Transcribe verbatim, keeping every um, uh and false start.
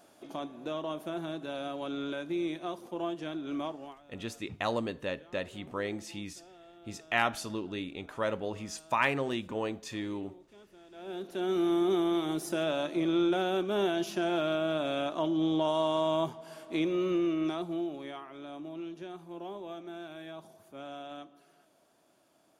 And just the element that, that he brings, he's he's absolutely incredible. He's finally going to